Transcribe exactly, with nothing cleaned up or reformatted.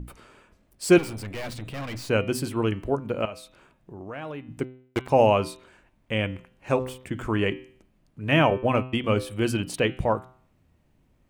Citizens in Gaston County said this is really important to us, rallied the, the cause, and helped to create now one of the most visited state parks